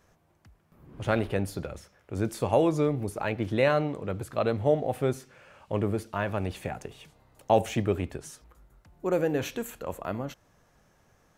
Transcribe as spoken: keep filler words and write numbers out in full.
Wahrscheinlich kennst du das. Du sitzt zu Hause, musst eigentlich lernen oder bist gerade im Homeoffice und du wirst einfach nicht fertig. Aufschieberitis. Oder wenn der Stift auf einmal